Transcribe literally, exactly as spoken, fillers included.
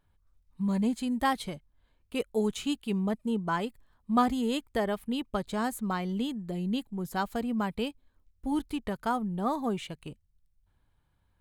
મને ચિંતા છે કે ઓછી કિંમતની બાઈક મારી એક તરફની પચાસ માઈલની દૈનિક મુસાફરી માટે પૂરતી ટકાઉ ન હોઈ શકે.